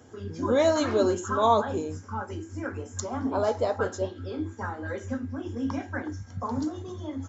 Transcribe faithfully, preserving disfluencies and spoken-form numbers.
Really, really small key. I like that picture. The inside is completely different. Only the inside.